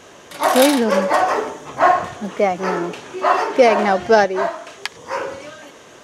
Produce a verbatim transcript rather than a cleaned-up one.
Hey, little. Okay, now. Okay, now, buddy.